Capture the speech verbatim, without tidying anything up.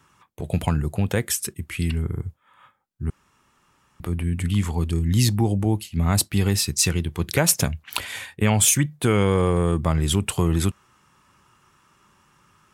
pour comprendre le contexte. Et puis le, le du, du livre de Lise Bourbeau qui m'a inspiré cette série de podcasts. Et ensuite, euh, ben les autres, les autres